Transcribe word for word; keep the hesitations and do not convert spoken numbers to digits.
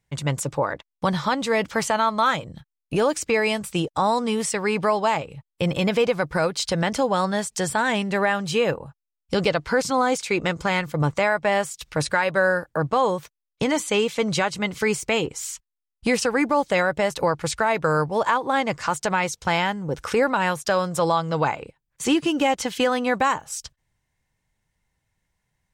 management support, one hundred percent online. You'll experience the all-new Cerebral Way, an innovative approach to mental wellness designed around you. You'll get a personalized treatment plan from a therapist, prescriber, or both in a safe and judgment-free space. Your Cerebral therapist or prescriber will outline a customized plan with clear milestones along the way, so you can get to feeling your best.